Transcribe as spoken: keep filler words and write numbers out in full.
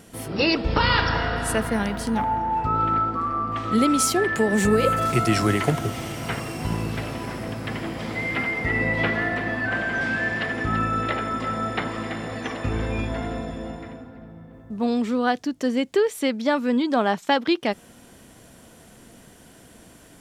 Et bam ! Ça fait un reptilien. L'émission pour jouer et déjouer les complots. Bonjour à toutes et tous et bienvenue dans la Fabrique à